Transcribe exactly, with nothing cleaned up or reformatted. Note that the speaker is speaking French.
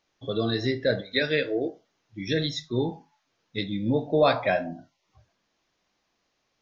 dans les États du Guerrero, du Jalisco et du Michoacán.